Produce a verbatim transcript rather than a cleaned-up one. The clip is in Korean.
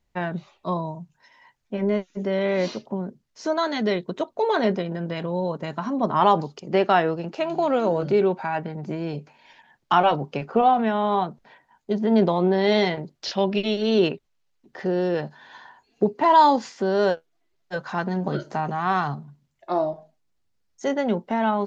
약간, 어, 얘네들 조금 순한 애들 있고 조그만 애들 있는 대로 내가 한번 알아볼게. 내가 여긴 캥거루 음. 어디로 봐야 되는지 알아볼게. 그러면 유진이 너는 저기 그 오페라 하우스 가는 거 응. 있잖아. 어. 시드니 오페라